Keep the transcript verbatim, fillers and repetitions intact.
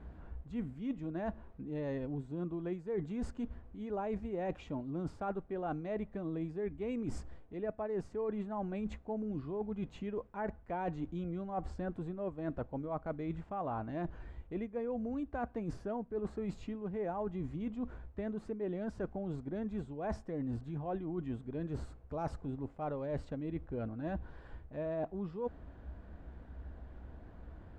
de vídeo, né, é, usando Laserdisc e live action, lançado pela American Laser Games. Ele apareceu originalmente como um jogo de tiro arcade em mil novecentos e noventa, como eu acabei de falar, né? Ele ganhou muita atenção pelo seu estilo real de vídeo, tendo semelhança com os grandes westerns de Hollywood, os grandes clássicos do faroeste americano, né? É, o jogo